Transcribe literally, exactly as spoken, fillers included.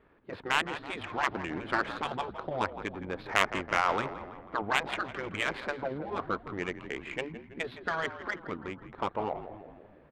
His Majesty's revenues are seldom collected in this happy valley. The rents are dubious and the water communication is very frequently cut off.